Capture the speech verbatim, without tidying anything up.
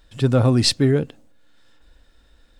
to the Holy Spirit.